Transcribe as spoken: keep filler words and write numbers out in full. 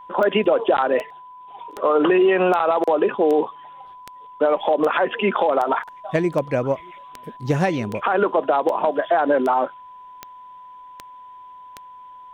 ခွဲထိတော့ကြားတယ်လေရင်လာတာပေါ့လေဟိုဘယ်ခေါ်မလဲ high ski ခေါ်လာလား helicopter ပေါ့ရဟတ်ယာဉ်ပေါ့ helicopter ပေါ့ဟုတ်ကဲ့အဲ့ဒါနဲ့လာ